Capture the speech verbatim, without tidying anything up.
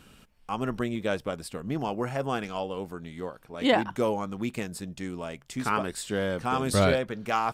I'm going to bring you guys by the store. Meanwhile, we're headlining all over New York. Like, yeah. we'd go on the weekends and do, like, two comic strip, comic and, strip right. and goth